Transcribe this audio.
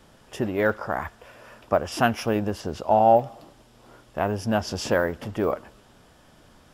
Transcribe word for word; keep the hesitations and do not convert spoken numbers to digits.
to the aircraft. But essentially, this is all that is necessary to do it.